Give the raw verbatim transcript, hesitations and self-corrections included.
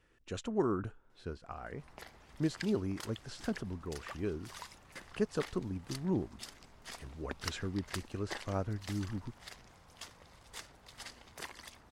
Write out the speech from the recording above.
"Just a word," says I. Miss Neelie, like the sensible girl she is, gets up to leave the room. And what does her ridiculous father do?